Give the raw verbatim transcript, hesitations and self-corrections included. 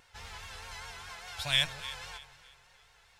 Plant